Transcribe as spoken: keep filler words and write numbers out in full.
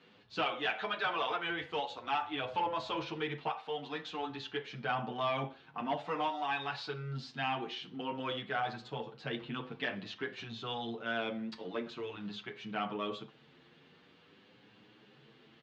So yeah, comment down below, let me know your thoughts on that. You know, follow my social media platforms, links are all in the description down below. I'm offering online lessons now, which more and more you guys are talk, taking up. Again, descriptions all, um, or links are all in the description down below. So